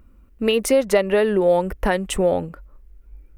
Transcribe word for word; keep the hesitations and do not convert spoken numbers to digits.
major general Luong Thanh Chuong